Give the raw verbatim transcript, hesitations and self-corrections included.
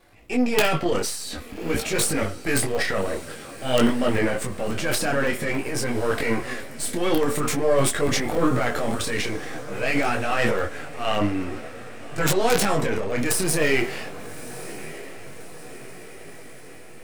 Indianapolis with just an abysmal showing on Monday Night Football. The Jeff Saturday thing isn't working. Spoiler for tomorrow's coach and quarterback conversation, they got neither. Um, there's a lot of talent there, though. Like, this is a